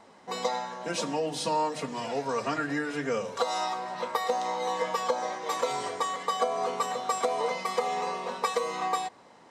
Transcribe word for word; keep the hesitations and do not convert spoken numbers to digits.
Here's some old songs from uh, over a hundred years ago.